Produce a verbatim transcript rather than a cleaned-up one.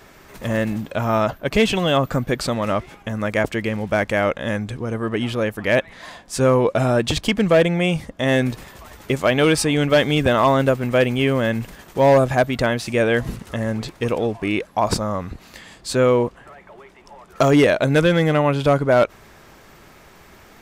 And uh, occasionally I'll come pick someone up, and like after a game we'll back out and whatever, but usually I forget. So uh, just keep inviting me, and if I notice that you invite me, then I'll end up inviting you, and we'll all have happy times together, and it'll be awesome. So, oh yeah, another thing that I wanted to talk about